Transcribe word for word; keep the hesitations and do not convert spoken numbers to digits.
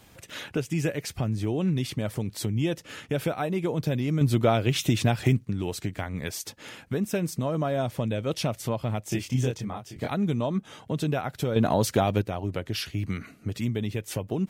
dass diese Expansion nicht mehr funktioniert, ja für einige Unternehmen sogar richtig nach hinten losgegangen ist. Vinzenz Neumeier von der Wirtschaftswoche hat sich dieser Thematik angenommen und in der aktuellen Ausgabe darüber geschrieben. Mit ihm bin ich jetzt verbunden.